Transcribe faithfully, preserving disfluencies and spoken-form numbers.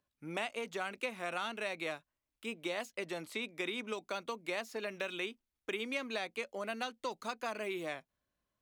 ਮੈਂ ਇਹ ਜਾਣ ਕੇ ਹੈਰਾਨ ਰਹਿ ਗਿਆ ਕਿ ਗੈਸ ਏਜੰਸੀ ਗ਼ਰੀਬ ਲੋਕਾਂ ਤੋਂ ਗੈਸ ਸਿਲੰਡਰ ਲਈ ਪ੍ਰੀਮੀਅਮ ਲੈ ਕੇ ਉਨ੍ਹਾਂ ਨਾਲ ਧੋਖਾ ਕਰ ਰਹੀ ਹੈ।